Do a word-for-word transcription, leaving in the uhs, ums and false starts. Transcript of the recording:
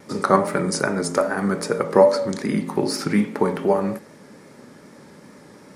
circumference and its diameter approximately equals three point one